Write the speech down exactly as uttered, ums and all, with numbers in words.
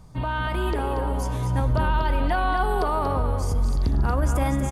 Nobody knows, nobody knows. I was dancing.